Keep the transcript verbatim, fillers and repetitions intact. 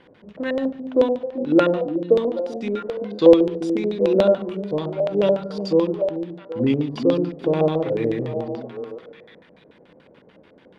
Do, la, do, si, sol, si, la, fa, la, sol, mi, sol, fa, re.